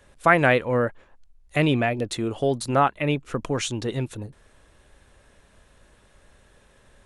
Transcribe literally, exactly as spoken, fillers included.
Finite, or any magnitude, holds not any proportion to infinite.